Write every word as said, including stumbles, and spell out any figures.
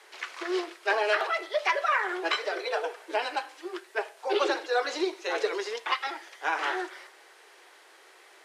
Nah, nah, nah. Ikan bang. Nanti kejap, kejap. Nah, nah, nah. Nah, kau kau sana, dalam di sini. Saya dalam di sini. Ah, ah.